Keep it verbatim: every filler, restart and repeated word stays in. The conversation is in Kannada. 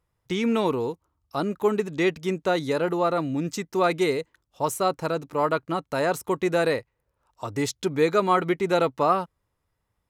ಟೀಮ್ನೋರು ಅನ್ಕೊಂಡಿದ್ ಡೇಟ್ಗಿಂತ ಎರಡ್ ವಾರ ಮುಂಚಿತ್ವಾಗೇ ಹೊಸಾ ಥರದ್ ಪ್ರಾಡಕ್ಟ್ನ ತಯಾರ್ಸ್ಕೊಟ್ಟಿದಾರೆ, ಅದೆಷ್ಟ್ ಬೇಗ ಮಾಡ್ಬಿಟಿದಾರಪ್ಪ!